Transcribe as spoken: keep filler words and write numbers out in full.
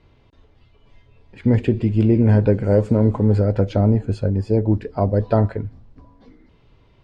Ich möchte die Gelegenheit ergreifen, um Kommissar Tajani für seine sehr gute Arbeit danken.